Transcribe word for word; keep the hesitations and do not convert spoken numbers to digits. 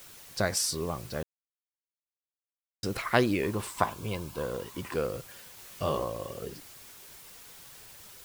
在失望，在是它也有一个反面的一个呃